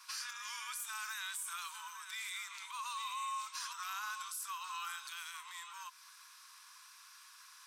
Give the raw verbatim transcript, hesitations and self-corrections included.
رو سر سعودین باد رد و صاعقه میباد.